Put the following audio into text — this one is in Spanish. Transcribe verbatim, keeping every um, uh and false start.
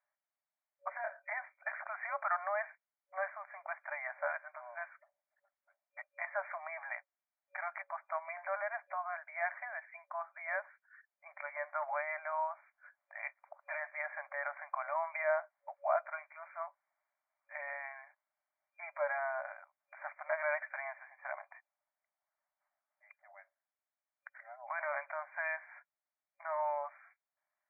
O sea, es exclusivo, pero no es, no es un cinco estrellas, ¿sabes? Entonces es, es asumible. Creo que costó mil dólares todo el viaje de cinco días, incluyendo vuelos, de tres días enteros en Colombia, o cuatro incluso. Eh, y para... O sea, fue una gran experiencia, sinceramente. Sí, qué bueno. Bueno, entonces nos